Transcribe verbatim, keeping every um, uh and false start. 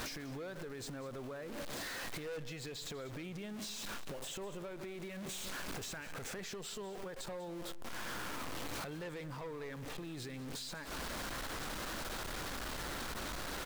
true word, there is no other way. He urges us to obedience. What sort of obedience? The sacrificial sort, we're told. A living, holy and pleasing sacrifice.